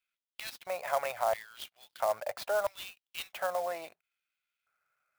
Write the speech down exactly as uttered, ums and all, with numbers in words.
Estimate how many hires will come externally, internally,